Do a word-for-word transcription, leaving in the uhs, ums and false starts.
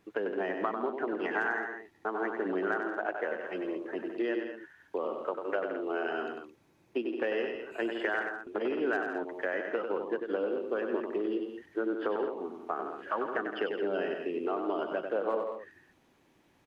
từ ngày ba mươi mốt tháng mười hai năm hai nghìn không trăm mười lăm đã trở thành thành viên của cộng đồng uh, kinh tế a-si-an. Đấy là một cái cơ hội rất lớn với một cái dân số khoảng sáu trăm triệu người, thì nó mở ra cơ hội